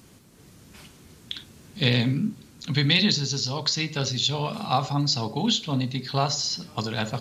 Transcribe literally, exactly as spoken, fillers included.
Ähm, bei mir war es so gewesen, dass ich schon Anfang August, als ich die Klasse, oder einfach